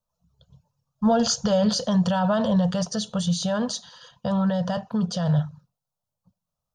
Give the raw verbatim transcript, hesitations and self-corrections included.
Molts d'ells entraven en aquestes posicions en una edat mitjana.